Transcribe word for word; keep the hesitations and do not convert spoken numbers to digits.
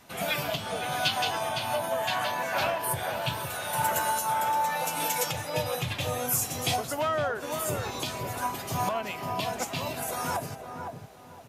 What's the word? Money.